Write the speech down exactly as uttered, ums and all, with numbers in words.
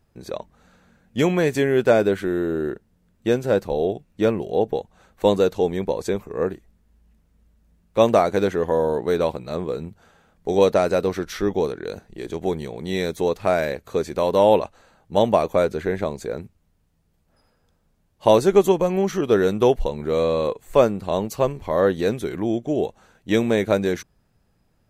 你想，英妹今日带的是腌菜头、腌萝卜，放在透明保鲜盒里。刚打开的时候味道很难闻，不过大家都是吃过的人，也就不扭捏作态客气叨叨了，忙把筷子伸上前。好些个坐办公室的人都捧着饭堂餐盘，掩嘴路过。英妹看见